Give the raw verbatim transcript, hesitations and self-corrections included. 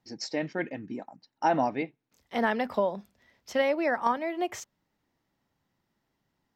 at Stanford and beyond. I'm Avi. And I'm Nicole. Today we are honored and excited